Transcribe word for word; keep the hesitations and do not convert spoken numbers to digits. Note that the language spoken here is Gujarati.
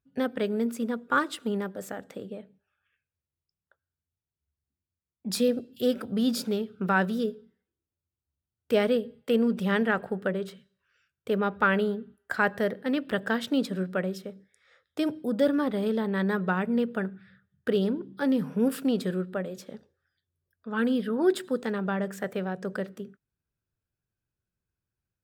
ના પ્રેગ્નન્સીના પાંચ મહિના પસાર થઈ ગયા. જેમ એક બીજને વાવીએ ત્યારે તેનું ધ્યાન રાખવું પડે છે, તેમાં પાણી, ખાતર અને પ્રકાશની જરૂર પડે છે, તેમ ઉદરમાં રહેલા નાના બાળને પણ પ્રેમ અને હૂંફની જરૂર પડે છે. વાણી રોજ પોતાના બાળક સાથે વાતો કરતી.